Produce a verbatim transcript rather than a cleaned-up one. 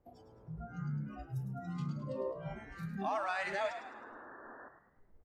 All right, that was...